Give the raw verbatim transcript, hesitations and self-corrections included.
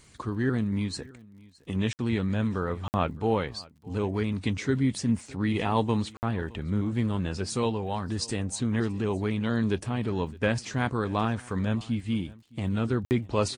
Career in music. Initially a member of Hot Boys, Lil Wayne contributes in three albums prior to moving on as a solo artist, and sooner Lil Wayne earned the title of Best Rapper Alive from M T V, another big plus